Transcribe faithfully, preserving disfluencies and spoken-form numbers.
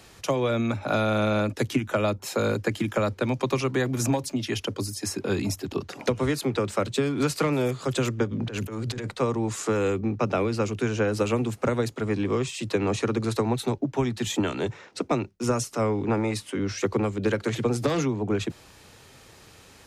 czołem te kilka lat, te kilka lat temu, po to, żeby jakby wzmocnić jeszcze pozycję Instytutu. To powiedzmy to otwarcie. Ze strony chociażby też byłych dyrektorów padały zarzuty, że za rządów Prawa i Sprawiedliwości ten ośrodek został mocno upolityczniony. Co pan zastał na miejscu już jako nowy dyrektor, jeśli pan zdążył w ogóle się